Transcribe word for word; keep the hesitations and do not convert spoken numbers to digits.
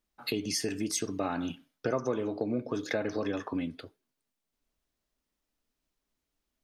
che i disservizi urbani, però volevo comunque tirare fuori l'argomento.